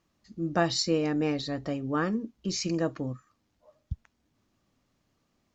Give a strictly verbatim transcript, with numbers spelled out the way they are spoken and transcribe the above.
Va ser emesa a Taiwan i Singapur.